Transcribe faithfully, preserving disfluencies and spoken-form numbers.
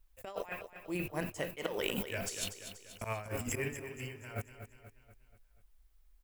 it felt like we went to Italy. Yes. Uh, in Italy, you have